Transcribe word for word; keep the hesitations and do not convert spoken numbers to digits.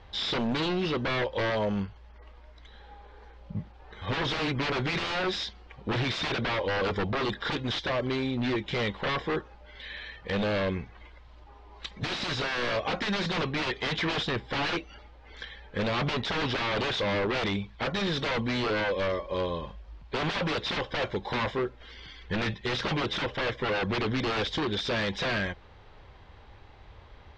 some news about um, Jose Benavidez, what he said about uh, if a bullet couldn't stop me, neither can Crawford. And um, this is, uh, I think this is going to be an interesting fight. And I've been told y'all this already. I think it's going to be a, a, a, it might be a tough fight for Crawford. And it, it's going to be a tough fight for uh, Benavidez too at the same time.